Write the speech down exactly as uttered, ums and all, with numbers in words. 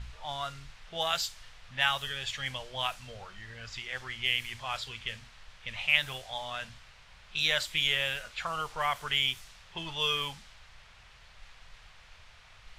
on Plus, now they're going to stream a lot more. You're going to see every game you possibly can can handle on E S P N, Turner property, Hulu,